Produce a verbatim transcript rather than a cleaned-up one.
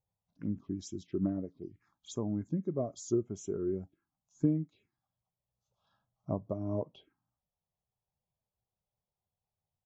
increases dramatically. So when we think about surface area, think about